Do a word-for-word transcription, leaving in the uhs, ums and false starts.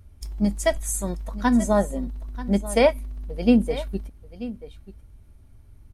Nettat tessenṭeq anẓaden. Nettat d Linda Cwiṭi.